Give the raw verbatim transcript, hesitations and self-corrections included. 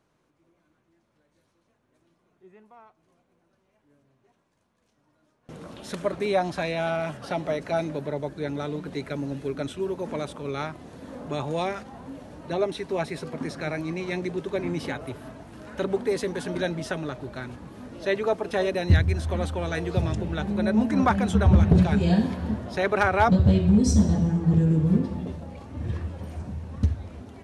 Izin Pak. Seperti yang saya sampaikan beberapa waktu yang lalu ketika mengumpulkan seluruh kepala sekolah, bahwa dalam situasi seperti sekarang ini yang dibutuhkan inisiatif. Terbukti S M P sembilan bisa melakukan. Saya juga percaya dan yakin sekolah-sekolah lain juga mampu melakukan dan mungkin bahkan sudah melakukan. Saya berharap Bapak Ibu, sahabat guru